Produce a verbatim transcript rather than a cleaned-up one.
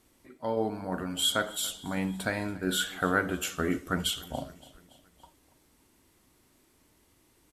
All modern sects maintain this hereditary principle.